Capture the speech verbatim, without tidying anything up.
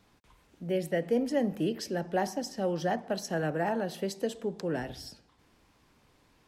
Des de temps antics la plaça s'ha usat per celebrar les festes populars.